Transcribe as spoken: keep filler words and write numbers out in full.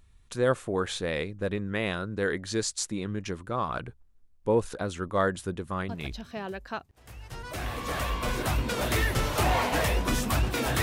therefore say that in man there exists the image of God, both as regards the divine nature